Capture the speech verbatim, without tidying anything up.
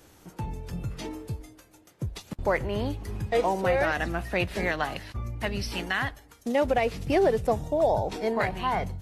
Courtney, right, oh my God, I'm afraid for your life. Have you seen that? No, but I feel it. It's a hole in Courtney. my head.